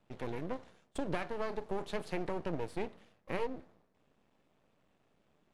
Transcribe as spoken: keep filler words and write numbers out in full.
calendar. So that is why the courts have sent out a message, and